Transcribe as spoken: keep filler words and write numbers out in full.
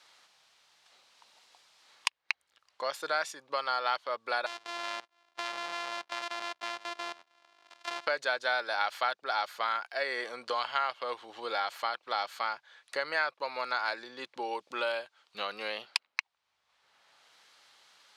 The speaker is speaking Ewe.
Kɔsiɖa si gbɔna la ƒe blaɖa ƒe dzadza le afã kple afã eye ŋdɔ hã ƒe ʋuʋu le afã kple afã ke míakpɔ mɔ na alilikpowo kple nyɔnyɔe.